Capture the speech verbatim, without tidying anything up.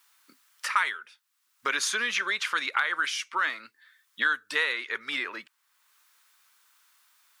tired. But as soon as you reach for the Irish Spring, your day immediately